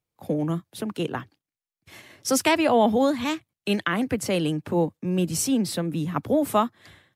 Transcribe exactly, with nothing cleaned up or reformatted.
kroner, som gælder. Så skal vi overhovedet have en egenbetaling på medicin, som vi har brug for,